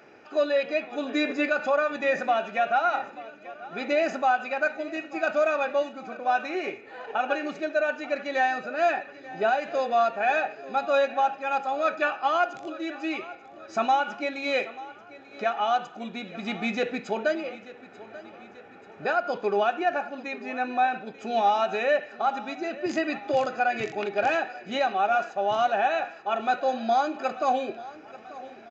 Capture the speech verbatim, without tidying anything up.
को लेके कुलदीप जी का छोरा विदेश भाग गया था, विदेश भाग गया था कुलदीप जी का छोरा, भाई बहू की छुटवा दी और बड़ी मुश्किल से राजी करके ले आए उसने। यही तो बात है। मैं तो एक बात कहना चाहूंगा, क्या आज कुलदीप जी समाज के लिए, क्या आज कुलदीप जी बीजेपी छोड़ेंगे? ब्याह तो तोड़वा दिया था कुलदीप जी ने। मैं पूछूं आज आज बीजेपी से भी तोड़ करेंगे कौन करें, ये हमारा सवाल है। और मैं तो मांग करता हूं